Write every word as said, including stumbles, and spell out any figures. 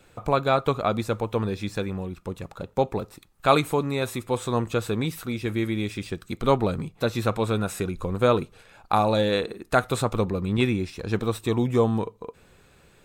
plagátoch, aby sa potom režiséri mohli poťapkať po pleci. Kalifornia si v poslednom čase myslí, že vie vyriešiť všetky problémy. Stačí sa pozrieť na Silicon Valley. Ale takto sa problémy neriešia. Že proste ľuďom